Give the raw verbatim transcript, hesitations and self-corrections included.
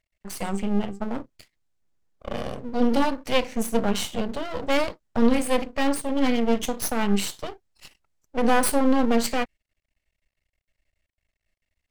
aksiyon filmleri falan. Bunda direkt hızlı başlıyordu ve onu izledikten sonra hani böyle çok sarmıştı. Ve daha sonra başka